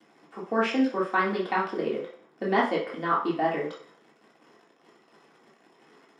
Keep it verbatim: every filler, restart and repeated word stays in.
Proportions were finely calculated. The method could not be bettered.